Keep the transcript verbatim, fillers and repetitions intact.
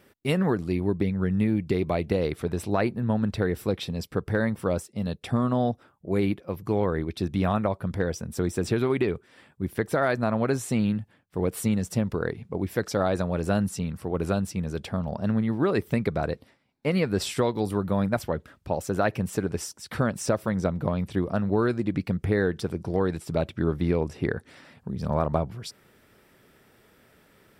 Inwardly, we're being renewed day by day, for this light and momentary affliction is preparing for us an eternal weight of glory, which is beyond all comparison. So he says, here's what we do. We fix our eyes not on what is seen, for what's seen is temporary, but we fix our eyes on what is unseen, for what is unseen is eternal. And when you really think about it, any of the struggles we're going, that's why Paul says, I consider the current sufferings I'm going through unworthy to be compared to the glory that's about to be revealed here. We're using a lot of Bible verses.